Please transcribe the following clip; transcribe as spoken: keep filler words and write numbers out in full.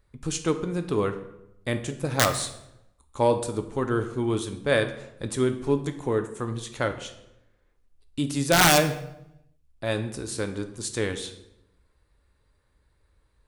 He pushed open the door, entered the house, called to the porter who was in bed and who had pulled the cord from his couch. "It is I," and ascended the stairs.